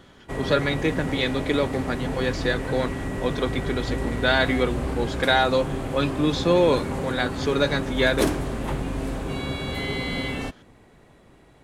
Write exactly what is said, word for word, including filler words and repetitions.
Usualmente están pidiendo que lo acompañemos ya sea con otro título secundario, algún posgrado o incluso con la absurda cantidad de